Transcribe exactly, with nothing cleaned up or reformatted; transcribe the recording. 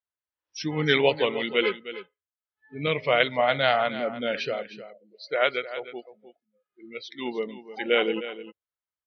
شؤون الوطن والبلد لنرفع المعاناة عن أبناء شعبنا واستعادة حقوقهم المسلوبة من خلال